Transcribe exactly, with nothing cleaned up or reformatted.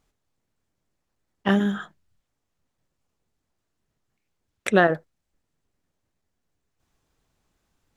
Ah, claro.